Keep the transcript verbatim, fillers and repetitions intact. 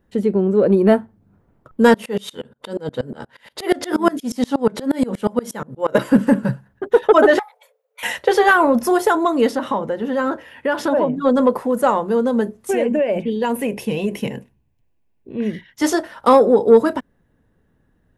实际工作，你呢？那确实，真的真的，这个这个问题其实我真的有时候会想过的。我的就是让我做项梦也是好的，就是让让生活没对有那么枯燥，没有那么艰难，就对对，是让自己填一填。嗯，其实呃，我我会把